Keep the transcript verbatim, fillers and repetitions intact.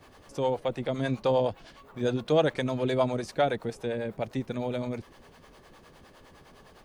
questo faticamento di adduttore che non volevamo rischiare, queste partite non volevamo